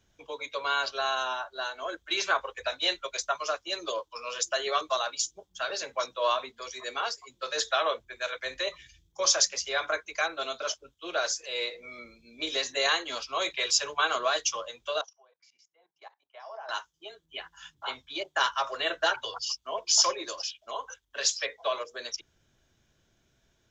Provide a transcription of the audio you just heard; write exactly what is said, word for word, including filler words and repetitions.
un poquito más la, la, ¿no? el prisma, porque también lo que estamos haciendo pues nos está llevando al abismo, ¿sabes? En cuanto a hábitos y demás. Entonces, claro, de repente cosas que se llevan practicando en otras culturas eh, miles de años, ¿no? Y que el ser humano lo ha hecho en toda su existencia y que ahora la ciencia empieza a poner datos, ¿no? sólidos, ¿no? respecto a los beneficios